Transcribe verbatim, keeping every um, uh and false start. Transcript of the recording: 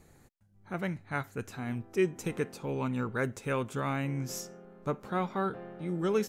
Having half the time did take a toll on your red tail drawings, but Prowheart, you really